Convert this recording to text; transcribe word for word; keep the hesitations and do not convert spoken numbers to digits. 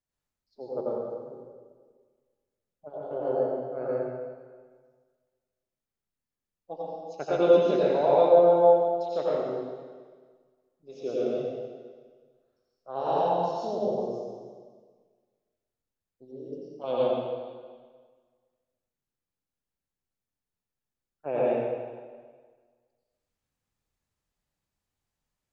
そうかだ。はいはいはいはい。あ、坂戸神社ね。川越の近くですよね。ああ、そうなんですね。えーはい。はい。